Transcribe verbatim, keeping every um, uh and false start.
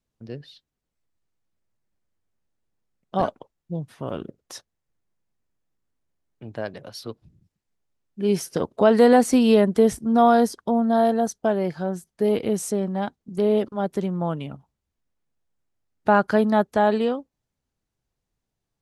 this. Oh, no falta. Dale, Basú. Listo. ¿Cuál de las siguientes no es una de las parejas de escena de matrimonio? Paca y Natalio,